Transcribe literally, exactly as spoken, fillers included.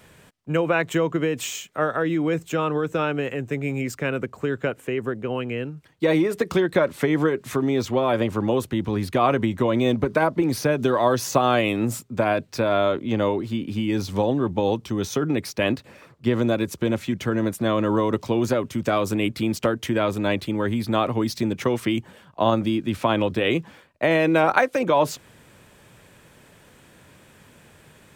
Novak Djokovic, are, are you with John Wertheim and thinking he's kind of the clear-cut favorite going in? Yeah, he is the clear-cut favorite for me as well. I think for most people, he's got to be going in. But that being said, there are signs that, uh, you know, he, he is vulnerable to a certain extent, given that it's been a few tournaments now in a row to close out two thousand eighteen, start two thousand nineteen, where he's not hoisting the trophy on the, the final day. And uh, I think also...